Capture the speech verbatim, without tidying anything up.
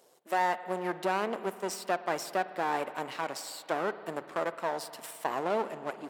that when you're done with this step-by-step guide on how to start and the protocols to follow and what you